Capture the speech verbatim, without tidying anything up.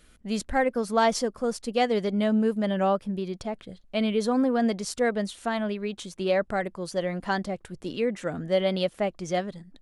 These particles lie so close together that no movement at all can be detected, and it is only when the disturbance finally reaches the air particles that are in contact with the eardrum that any effect is evident.